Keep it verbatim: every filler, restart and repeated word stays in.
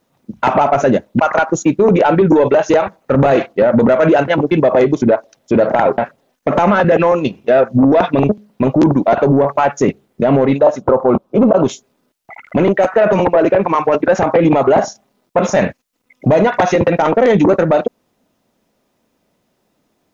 apa-apa saja. empat ratus itu diambil dua belas yang terbaik ya. Beberapa di antaranya mungkin Bapak Ibu sudah sudah tahu. Ya. Pertama ada noni ya, buah meng, mengkudu atau buah pace ya, Morinda citropoli. Ini bagus. Meningkatkan atau mengembalikan kemampuan kita sampai lima belas persen. Banyak pasien kanker yang juga terbantu